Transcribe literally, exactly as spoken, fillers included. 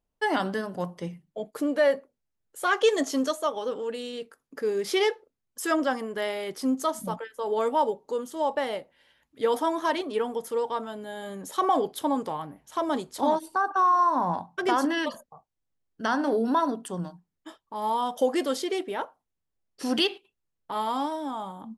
생각이 안 되는 것 같아. 어, 근데 싸기는 진짜 싸거든. 우리 그 시립 수영장인데 진짜 싸. 응. 그래서 월화 목금 수업에 여성 할인 이런 거 들어가면은 사만 오천 원도 안 해. 사만 이천 원. 어, 싸다. 하긴 진짜 나는, 싸. 나는 오만 오천 원. 아, 거기도 시립이야? 구립? 아,